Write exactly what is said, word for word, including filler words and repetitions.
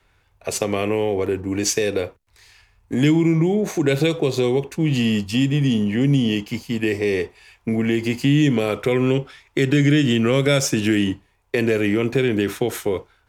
asamano wada dule seeda lewru ndu fuɗata ko so waktuji jeeɗiɗi joni e kikide he ngule kiki ma tolno e degré ji nogas e joyi e nder yontere nde fof